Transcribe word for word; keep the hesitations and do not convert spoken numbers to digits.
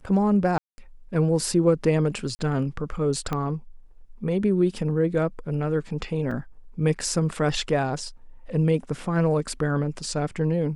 Come on back, and we'll see what damage was done, proposed Tom. Maybe we can rig up another container, mix some fresh gas, and make the final experiment this afternoon.